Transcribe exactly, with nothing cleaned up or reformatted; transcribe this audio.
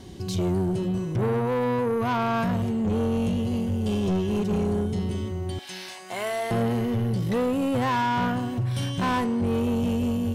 to oh, I need you every hour. I need